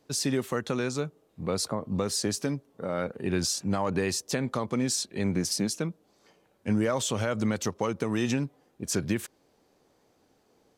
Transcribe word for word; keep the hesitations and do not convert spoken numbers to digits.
The city of Fortaleza bus, bus system. Uh, it is nowadays ten companies in this system. And we also have the metropolitan region. It's a different